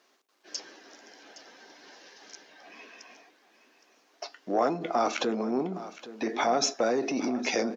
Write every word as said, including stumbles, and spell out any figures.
One afternoon they passed by the encampment